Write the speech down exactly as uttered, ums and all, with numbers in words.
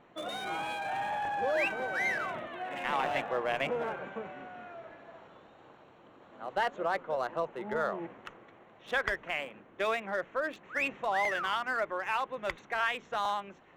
Now I think we're ready. Now that's what I call a healthy girl. Sugarcane, doing her first free fall in honor of her album of Sky songs,